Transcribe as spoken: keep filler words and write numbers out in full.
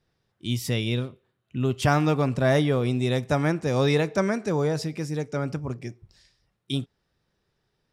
y seguir luchando contra ello indirectamente o directamente. Voy a decir que es directamente porque